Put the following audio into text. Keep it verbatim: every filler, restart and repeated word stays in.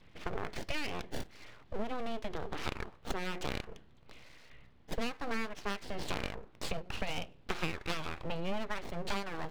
from our experience, we don't need to know the how for our job. It's not the law of attraction's job to create the how. The universe in general is